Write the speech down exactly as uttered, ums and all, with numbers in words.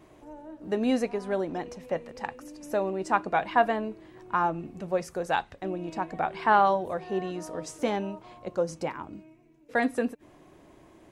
The music is really meant to fit the text. So when we talk about heaven, um, the voice goes up. And when you talk about hell or Hades or sin, it goes down. For instance,